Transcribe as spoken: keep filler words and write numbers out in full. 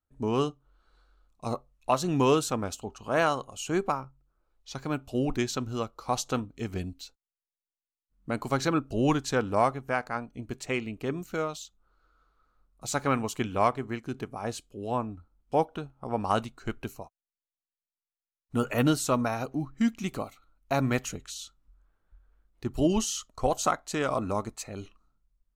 måde, og også en måde, som er struktureret og søgbar, så kan man bruge det, som hedder custom event. Man kunne fx bruge det til at logge, hver gang en betaling gennemføres, og så kan man måske logge, hvilket device brugeren brugte, og hvor meget de købte for. Noget andet, som er uhyggeligt godt, er metrics. Det bruges kort sagt til at logge tal.